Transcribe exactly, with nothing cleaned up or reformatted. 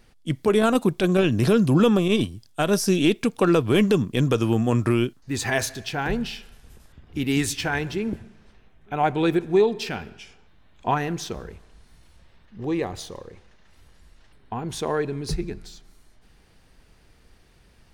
இப்படியான குற்றங்கள் நிகழ்ந்துள்ளமையை அரசு ஏற்றுக்கொள்ள வேண்டும் என்பதுவும் ஒன்று. This has to change. It is changing and I believe it will change. I am sorry. We are sorry. I'm sorry to Miz Higgins.